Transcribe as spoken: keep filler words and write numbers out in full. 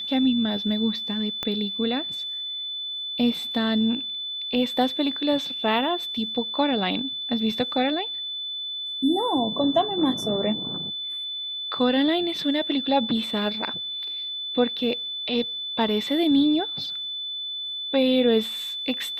que a mí más me gusta de películas están estas películas raras tipo Coraline. ¿Has visto Coraline? No, contame más sobre. Coraline es una película bizarra porque eh, parece de niños, pero es, ex-